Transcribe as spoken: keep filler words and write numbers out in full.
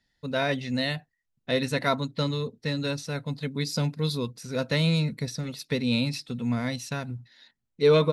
faculdade, né? Aí eles acabam tendo, tendo essa contribuição para os outros, até em questão de experiência e tudo mais, sabe? Eu